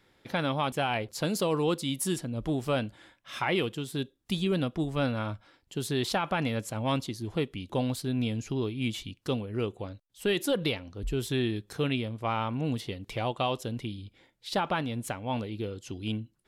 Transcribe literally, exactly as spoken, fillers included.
看的话，在成熟逻辑制程的部分，还有就是低润的部分啊，就是下半年的展望其实会比公司年初的预期更为乐观。所以这两个就是科力研发目前调高整体下半年展望的一个主因。